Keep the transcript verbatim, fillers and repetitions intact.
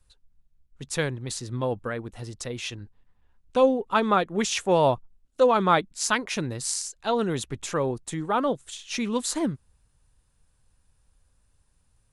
returned Missus Mowbray with hesitation. Though I might wish for, though I might sanction this, Eleanor is betrothed to Ranulph. She loves him.